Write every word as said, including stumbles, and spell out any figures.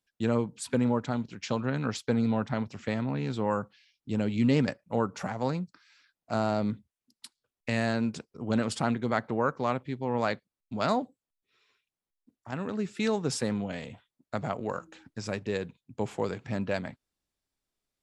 you know, spending more time with their children or spending more time with their families or, you know, you name it, or traveling. Um, and when it was time to go back to work, a lot of people were like, well, I don't really feel the same way about work as I did before the pandemic.